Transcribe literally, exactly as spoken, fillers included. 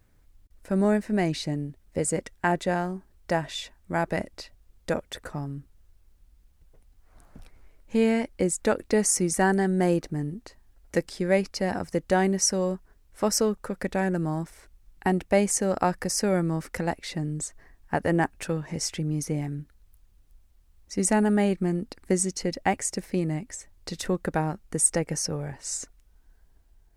For more information, visit agile dash rabbit dot com. Here is Doctor Susanna Maidment, the curator of the dinosaur, fossil crocodilomorph, and basal archosauromorph collections at the Natural History Museum. Susanna Maidment visited Exeter Phoenix to talk about the Stegosaurus.